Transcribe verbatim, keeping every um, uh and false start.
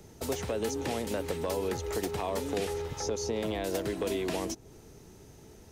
Established by this point that the bow is pretty powerful, so seeing as everybody wants